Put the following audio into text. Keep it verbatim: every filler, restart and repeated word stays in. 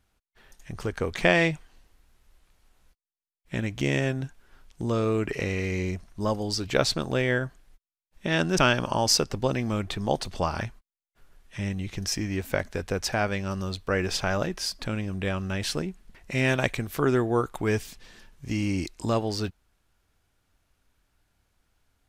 and click OK. And again, load a levels adjustment layer. And this time I'll set the blending mode to multiply. And you can see the effect that that's having on those brightest highlights, toning them down nicely. And I can further work with the levels